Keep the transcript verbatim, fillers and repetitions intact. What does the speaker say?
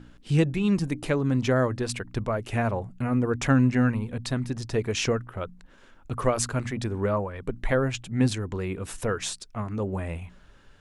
He had been to the Kilimanjaro district to buy cattle, and on the return journey attempted to take a shortcut across country to the railway, but perished miserably of thirst on the way.